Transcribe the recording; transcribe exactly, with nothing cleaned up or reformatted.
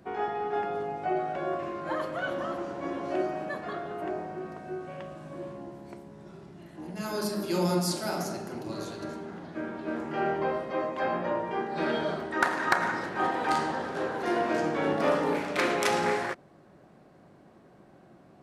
Now as if Johann Strauss had composed it.